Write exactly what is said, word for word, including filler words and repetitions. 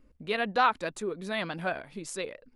Get a doctor to examine her, he said.